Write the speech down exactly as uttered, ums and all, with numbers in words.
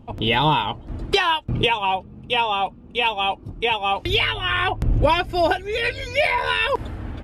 Yellow. Yellow. Yellow. Yellow. Yellow. Yellow. Yellow. One full. Yellow.